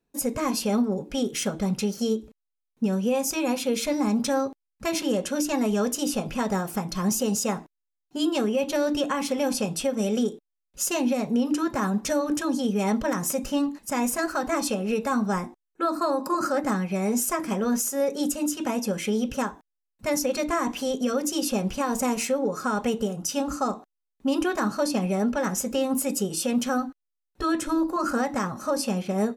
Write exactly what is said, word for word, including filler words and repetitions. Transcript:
此大选舞弊手段之一。纽约虽然是深蓝州，但是也出现了邮寄选票的反常现象。以纽约州第二十六选区为例，现任民主党州众议员布朗斯汀在三号大选日当晚落后共和党人萨凯洛斯一千七百九十一票，但随着大批邮寄选票在十五号被点清后，民主党候选人布朗斯汀自己宣称，多出共和党候选人